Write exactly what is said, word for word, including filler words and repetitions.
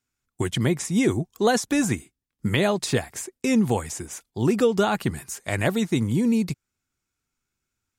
which makes you less busy. Mail checks, invoices, legal documents, and everything you need to